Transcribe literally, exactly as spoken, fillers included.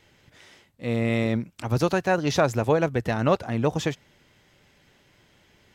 אבל זאת הייתה הדרישה, אז לבוא אליו בטענות, אני לא חושב